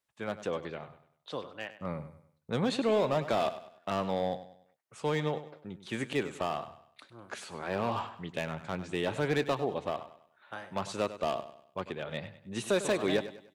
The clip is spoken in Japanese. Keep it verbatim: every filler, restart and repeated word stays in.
ってなっちゃうわけじゃん。そうだね。うん。でむしろなんかあのそういうのに気づけずさ、うん、クソがよみたいな感じでやさぐれた方がさ、はい、マシだったわけだよね。実際最後や、ね、